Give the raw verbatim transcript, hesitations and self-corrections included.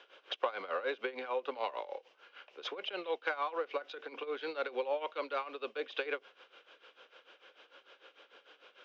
primary is being held tomorrow. The switch in locale reflects a conclusion that it will all come down to the big state of...